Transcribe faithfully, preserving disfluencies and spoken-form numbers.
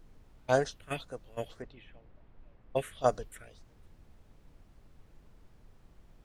Als Sprachgebrauch wird die Show auch als Opera bezeichnet.